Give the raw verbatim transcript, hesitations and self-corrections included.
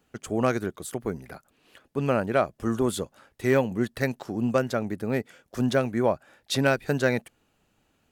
조언하게 될 것으로 보입니다. 뿐만 아니라 불도저, 대형 물탱크 운반 장비 등의 군장비와 진압 현장의